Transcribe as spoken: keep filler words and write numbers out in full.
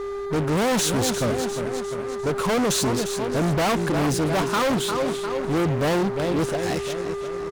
The grass was cut. The cornices and balconies of the house were banked with ash.